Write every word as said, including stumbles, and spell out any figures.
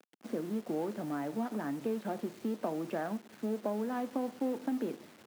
紹伊古同埋烏克蘭基礎設施部長庫布拉科夫分別